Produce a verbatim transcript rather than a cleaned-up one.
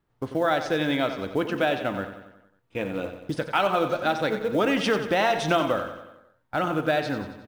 Before I said anything else, I was like, what's your badge number? Canada. He's like, I don't have a badge. I was like, what is your badge number? I don't have a badge number.